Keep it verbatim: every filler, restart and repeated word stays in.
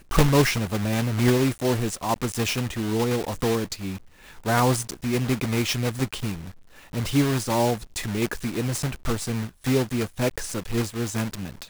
promotion of a man merely for his opposition to royal authority roused the indignation of the king, and he resolved to make the innocent person feel the effects of his resentment.